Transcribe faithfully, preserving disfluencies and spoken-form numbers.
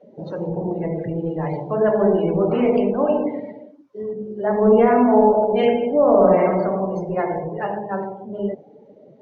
sono i comuni pirenei. Cosa vuol dire? Vuol dire che noi lavoriamo nel cuore, non so come spiegare, nel